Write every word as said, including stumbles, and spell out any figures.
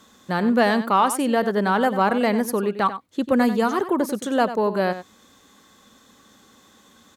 நண்பன் காசு இல்லாததுனால வரலன்னு சொல்லிட்டான். இப்போ நான் யார் கூட சுற்றுலா போக?